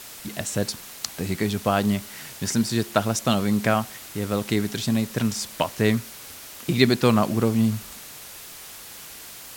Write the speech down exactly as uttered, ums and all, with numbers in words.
Asset. Takže každopádně myslím si, že tahle ta novinka je velký vytržený trn z paty. I kdyby to na úrovni